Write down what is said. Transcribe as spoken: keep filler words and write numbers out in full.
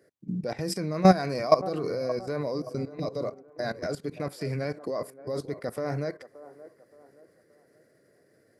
بحيث ان انا يعني اقدر آه، زي ما قلت ان انا اقدر يعني اثبت نفسي هناك وأف- واثبت كفاءة هناك.